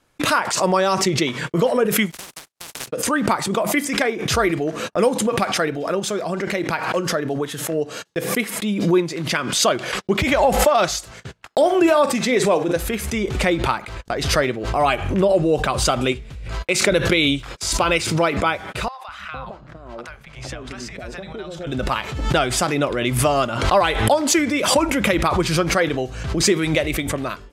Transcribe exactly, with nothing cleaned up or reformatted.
packs on my R T G. We've got a load of few, but three packs. We've got fifty K tradable, an ultimate pack tradable, and also a one hundred K pack untradable, which is for the fifty wins in champs. So we'll kick it off first on the R T G as well with a fifty K pack that is tradable. All right, not a walkout, sadly. It's going to be Spanish right back Carvajal. I don't think he sells. Let's see if there's anyone else good in the pack. No, sadly not really. Werner. All right, on to the one hundred K pack, which is untradable. We'll see if we can get anything from that.